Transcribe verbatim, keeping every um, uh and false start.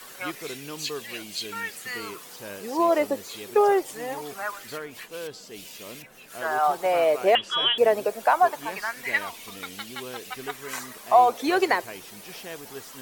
You've got a number of reasons to be at uh, season this year, but your very first season. Uh, we'll 네, 대학이라니까 좀 까마득하긴 한데요. 어, 기억이 나.